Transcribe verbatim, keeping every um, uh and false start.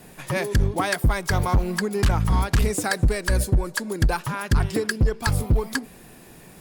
Why I find Jama on winning a inside bed, that's one to Munda. I didn't pass one to